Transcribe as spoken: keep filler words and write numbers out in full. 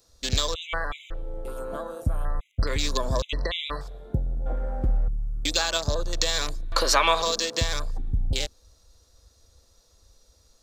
You know it's fine. Yeah, you know it's fine. Girl, you gon' hold it down. You gotta hold it down, cause I'ma hold it down.